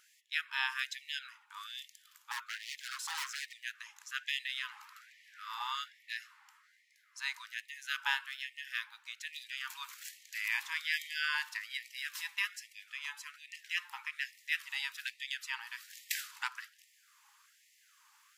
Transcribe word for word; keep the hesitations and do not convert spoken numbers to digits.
Em A hai chấm năm này. Rồi. Bàn bên này nó sẽ là dây của Nhật này, Japan này em. Đó, đây. Dây của Nhật nhé, Japan cho anh em nhé, hàng cực kỳ chất lượng cho anh em luôn. Để cho anh em uh, trải nghiệm thì em sẽ test sản phẩm cho anh em xem luôn nhé. Test bằng cách này, test thì đây em sẽ đập cho anh em xem này đây. Đập này.